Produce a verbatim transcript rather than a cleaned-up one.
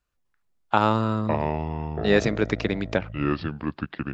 Ah, ella siempre te quiere Ah, imitar. ella siempre te quiere